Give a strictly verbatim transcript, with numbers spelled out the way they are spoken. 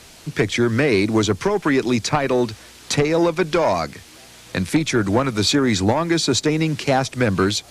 The picture made was appropriately titled Tale of a Dog and featured one of the series' longest sustaining cast members,